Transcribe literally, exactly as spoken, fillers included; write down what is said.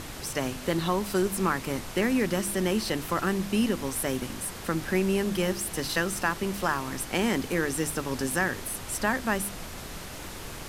Day, then Whole Foods Market. They're your destination for unbeatable savings. From premium gifts to show-stopping flowers and irresistible desserts. Start by...